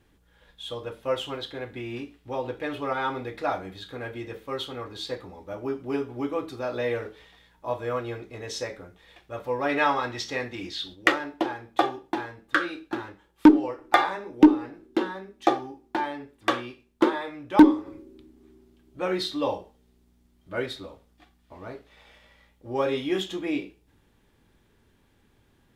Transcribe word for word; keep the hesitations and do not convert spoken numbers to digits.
So the first one is going to be, well, depends where I am in the club, if it's going to be the first one or the second one. But we, we'll, we'll go to that layer of the onion in a second. But for right now, understand these. One and two and three and four and one and two and three and done. Very slow. Very slow. All right? What it used to be